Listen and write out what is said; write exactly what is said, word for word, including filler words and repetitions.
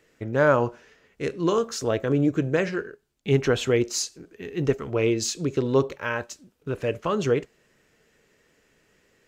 And now it looks like, I mean, you could measure interest rates in different ways. We could look at the Fed funds rate.